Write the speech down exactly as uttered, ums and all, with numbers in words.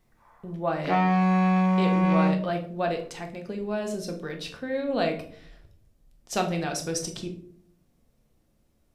what it was, like what it technically was as a bridge crew, like something that was supposed to keep